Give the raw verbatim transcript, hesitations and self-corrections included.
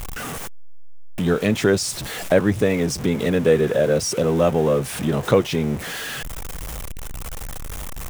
your interest, everything is being inundated at us at a level of, you know, coaching